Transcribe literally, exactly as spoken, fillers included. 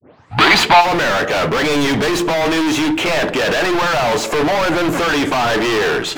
Baseball America, bringing you baseball news you can't get anywhere else for more than thirty-five years.